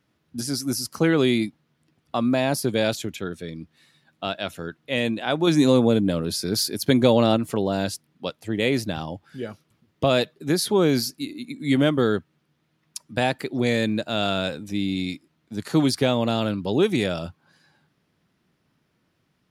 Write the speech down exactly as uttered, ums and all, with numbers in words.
This is this is clearly a massive astroturfing uh, effort, and I wasn't the only one to notice this. It's been going on for the last what three days now. Yeah, but this was you, you remember back when uh, the the coup was going on in Bolivia.